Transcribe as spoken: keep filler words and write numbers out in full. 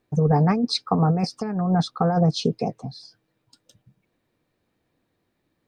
Durant anys com a mestra en una escola de xiquetes.